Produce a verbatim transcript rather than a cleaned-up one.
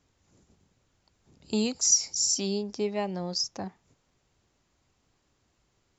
икс си девяносто